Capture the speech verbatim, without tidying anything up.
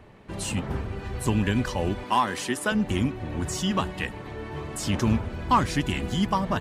区，总人口二十三点五七万人，其中二十点一八万